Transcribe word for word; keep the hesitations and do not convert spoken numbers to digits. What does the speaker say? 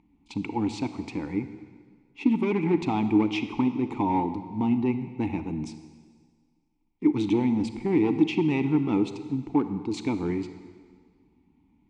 or secretary, she devoted her time to what she quaintly called minding the heavens. It was during this period that she made her most important discoveries.